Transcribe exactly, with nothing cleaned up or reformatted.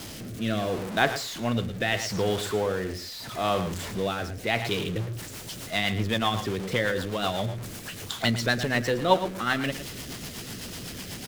you know, that's one of the best goal scorers of the last decade. And he's been off to a tear as well. And Spencer Knight says, nope, I'm going to